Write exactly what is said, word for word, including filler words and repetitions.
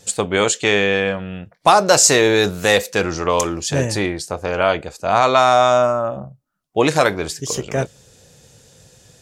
ηθοποιός και πάντα σε δεύτερους ρόλους, έτσι, ναι. σταθερά και αυτά, αλλά πολύ χαρακτηριστικός.